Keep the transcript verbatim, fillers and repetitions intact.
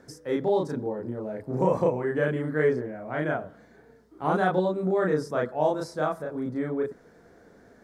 a bulletin board, and you're like, whoa, you're getting even crazier now. I know. On that bulletin board is like all the stuff that we do with